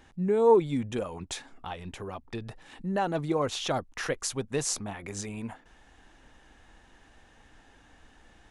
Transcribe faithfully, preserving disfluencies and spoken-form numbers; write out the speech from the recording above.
"No, you don't," I interrupted. "None of your sharp tricks with this magazine."